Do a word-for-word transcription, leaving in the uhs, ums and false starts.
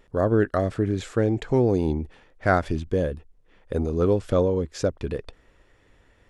Robert offered his friend Toline half his bed, and the little fellow accepted it.